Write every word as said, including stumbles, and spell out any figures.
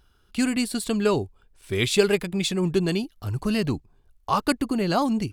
Security సిస్టమ్లో facial recognition ఉంటుందని అనుకోలేదు. ఆకట్టుకునేలా ఉంది!